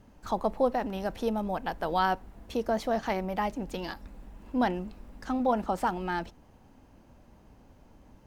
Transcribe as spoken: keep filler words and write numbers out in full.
เขาก็พูดแบบนี้กับพี่มาหมดนะแต่ว่าพี่ก็ช่วยใครไม่ได้จริงๆอะเหมือนข้างบนเขาสั่งมา